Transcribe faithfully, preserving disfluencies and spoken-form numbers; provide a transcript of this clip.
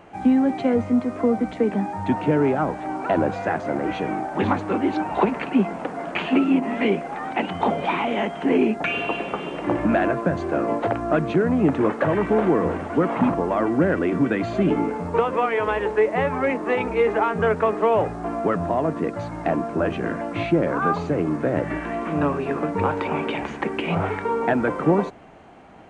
You were chosen to pull the trigger. To carry out an assassination. We must do this quickly, cleanly, and quietly. Manifesto. A journey into a colorful world where people are rarely who they seem. Don't worry, Your Majesty. Everything is under control. Where politics and pleasure share the same bed. I know you were plotting against the king. And the course